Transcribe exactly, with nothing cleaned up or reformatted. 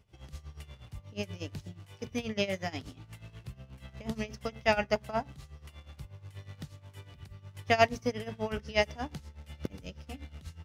ये देखिए कितनी लेयर्स आई हैं। फिर हमने इसको चार दफ़ा चार हिस्से में फोल्ड किया था। ये देखें